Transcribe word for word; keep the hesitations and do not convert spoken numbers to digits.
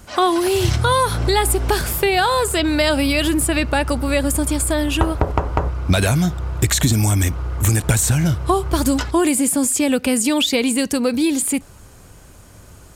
Oh oui! Oh, là c'est parfait! Oh, c'est merveilleux! Je ne savais pas qu'on pouvait ressentir ça un jour. Madame, excusez-moi, mais vous n'êtes pas seule? Oh, pardon. Oh, les essentielles occasions chez Alizé Automobile, c'est